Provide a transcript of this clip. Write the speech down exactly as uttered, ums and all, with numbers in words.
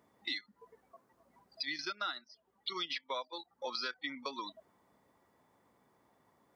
If, with the ninth two inch bubble of the pink balloon.